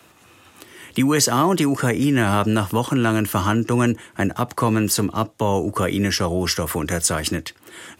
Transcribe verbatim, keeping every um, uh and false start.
Die U S A und die Ukraine haben nach wochenlangen Verhandlungen ein Abkommen zum Abbau ukrainischer Rohstoffe unterzeichnet.